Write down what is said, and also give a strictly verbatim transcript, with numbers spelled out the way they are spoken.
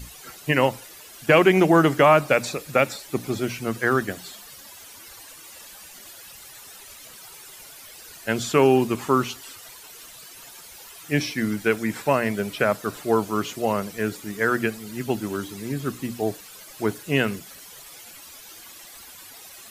You know, doubting the word of God, that's, that's the position of arrogance. And so the first issue that we find in chapter four, verse one, is the arrogant and evildoers. And these are people within